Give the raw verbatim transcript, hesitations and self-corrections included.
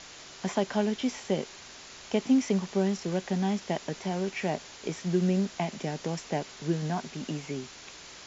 A psychologist said getting Singaporeans to recognise that a terror threat is looming at their doorstep will not be easy.